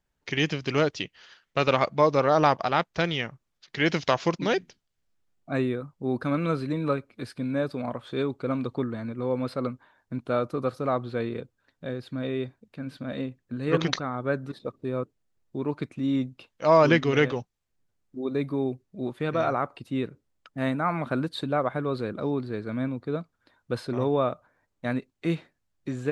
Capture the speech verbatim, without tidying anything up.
كرييتيف دلوقتي بقدر بقدر العب العاب تانية في كرييتيف بتاع فورتنايت. ايوه، وكمان منزلين لايك سكنات وما اعرفش ايه والكلام ده كله، يعني اللي هو مثلا انت تقدر تلعب زي آه، اسمها ايه، كان اسمها ايه اللي هي روكيت. المكعبات دي، الشخصيات، وروكيت ليج اه ليجو وال... ليجو. وليجو، وفيها بقى مم. العاب كتير. يعني نعم، ما خلتش اللعبه حلوه زي الاول زي زمان وكده، بس اللي اه هو يعني ايه، ازاي